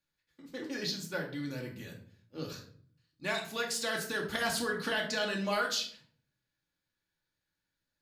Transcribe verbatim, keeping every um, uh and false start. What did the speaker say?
Maybe they should start doing that again. Ugh. Netflix starts their password crackdown in March.